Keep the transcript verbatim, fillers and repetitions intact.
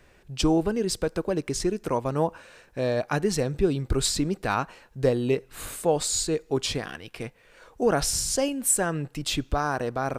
giovani rispetto a quelli che si ritrovano eh, ad esempio in prossimità delle fosse oceaniche. Ora, senza anticipare barra